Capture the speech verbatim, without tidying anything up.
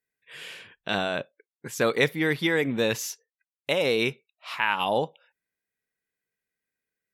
Uh, so if you're hearing this, A, how?